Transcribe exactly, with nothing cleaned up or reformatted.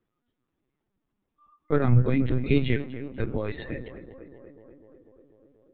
But I'm going to Egypt, the boy said.